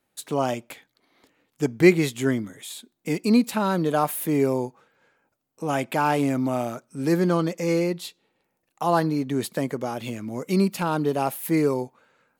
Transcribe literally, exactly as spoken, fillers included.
like the biggest dreamers. Anytime that I feel like I am uh, living on the edge, all I need to do is think about him. Or anytime that I feel